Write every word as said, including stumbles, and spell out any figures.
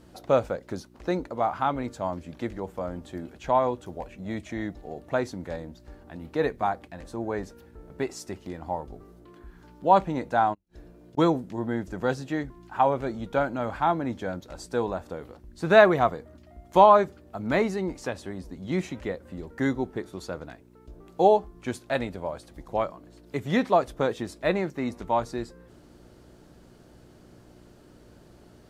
That's perfect, because think about how many times you give your phone to a child to watch YouTube or play some games, and you get it back and it's always a bit sticky and horrible. Wiping it down will remove the residue, however you don't know how many germs are still left over. So there we have it, five amazing accessories that you should get for your Google Pixel seven a, or just any device to be quite honest. If you'd like to purchase any of these devices,